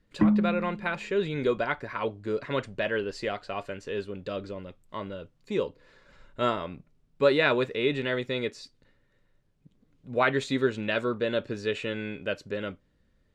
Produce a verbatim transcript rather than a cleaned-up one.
talked about it on past shows. You can go back to how good, how much better the Seahawks offense is when Doug's on the on the field. Um, but yeah, with age and everything, it's wide receiver's never been a position that's been a